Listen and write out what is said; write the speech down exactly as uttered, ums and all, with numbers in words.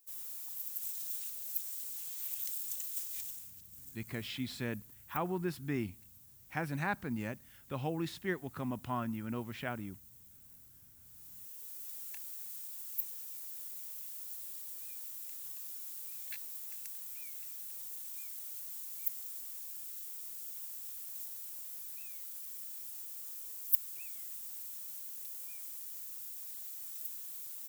Because she said, how will this be? Hasn't happened yet. The Holy Spirit will come upon you and overshadow you.